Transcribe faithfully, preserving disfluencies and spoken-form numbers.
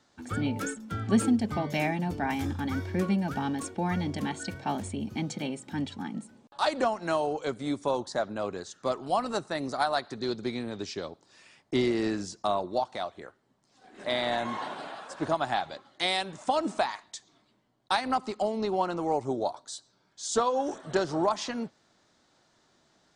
News. Listen to Colbert and O'Brien on improving Obama's foreign and domestic policy in today's Punchlines. I don't know if you folks have noticed, but one of the things I like to do at the beginning of the show is uh, walk out here. And it's become a habit. And fun fact, I am not the only one in the world who walks. So does Russian